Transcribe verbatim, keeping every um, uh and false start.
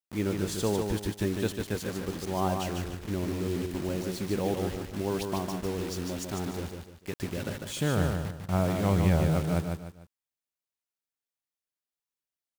you know, this solo-acoustic thing, just because everybody's lives are, you know, in a million different ways. As you get older, more responsibilities and less time to get together. Sure. Uh, oh, yeah. I, I, I,